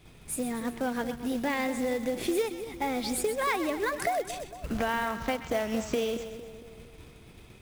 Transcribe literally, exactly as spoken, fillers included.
C'est un rapport avec des bases de fusée. Euh, je sais pas, il y a plein de trucs. Bah en fait, euh, c'est...